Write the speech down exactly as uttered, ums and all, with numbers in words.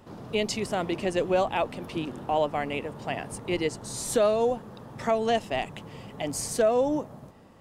in Tucson because it will outcompete all of our native plants. It is so prolific and so